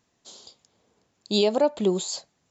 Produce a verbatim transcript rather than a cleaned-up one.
евро плюс